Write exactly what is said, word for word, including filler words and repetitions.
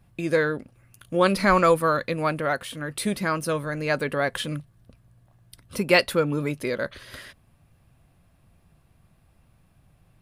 either one town over in one direction or two towns over in the other direction to get to a movie theater.